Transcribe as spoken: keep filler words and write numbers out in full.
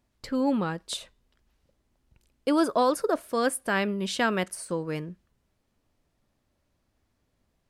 Too much. It was also the first time Nisha met Sovin.